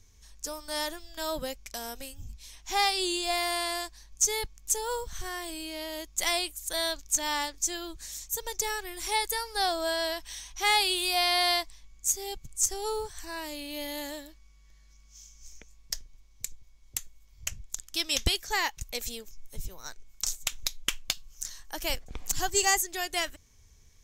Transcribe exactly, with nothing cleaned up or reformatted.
Don't let them know we're coming. Hey yeah, tiptoe higher. Take some time to simmer down and head down lower. Hey yeah, tiptoe higher. Give me a big clap if you if you want. Okay, hope you guys enjoyed that video.